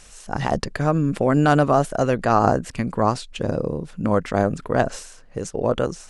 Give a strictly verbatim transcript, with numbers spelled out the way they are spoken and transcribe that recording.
I had to come, for none of us other gods can cross Jove, nor transgress his orders.